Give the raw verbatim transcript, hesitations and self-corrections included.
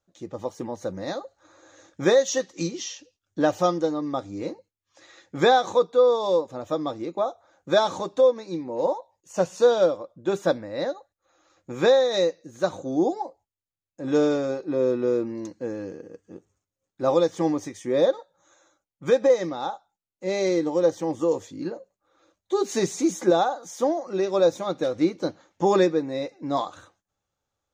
qui n'est pas forcément sa mère, Ve'eshet ish, la femme d'un homme marié, Ve'achoto, enfin la femme mariée quoi, Ve'achoto me'imo, sa sœur de sa mère, Ve'zachur, le, le, le, euh, la relation homosexuelle, Ve'behema, et une relation zoophile. Toutes ces six-là sont les relations interdites pour les Béné Noach.